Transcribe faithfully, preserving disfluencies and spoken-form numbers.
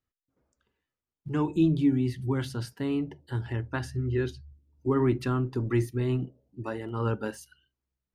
No injuries were sustained and her passengers were returned to Brisbane by another vessel.